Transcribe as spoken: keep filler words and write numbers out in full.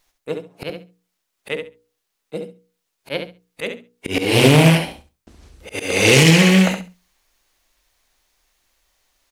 え、え、え、え、え、え、ええ。ええ。